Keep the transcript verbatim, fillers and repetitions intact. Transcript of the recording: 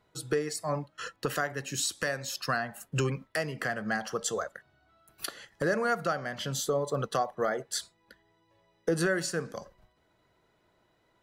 based on the fact that you spend strength doing any kind of match whatsoever. And then we have dimension stones on the top right. It's very simple.